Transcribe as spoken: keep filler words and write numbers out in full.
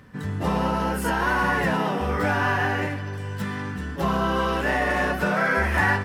Was I alright? Whatever happened?